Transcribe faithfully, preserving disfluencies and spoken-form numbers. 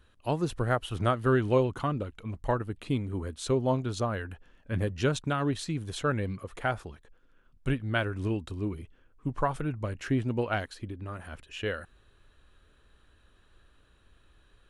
All this perhaps was not very loyal conduct on the part of a king who had so long desired and had just now received the surname of Catholic, but it mattered little to Louis, who profited by treasonable acts he did not have to share.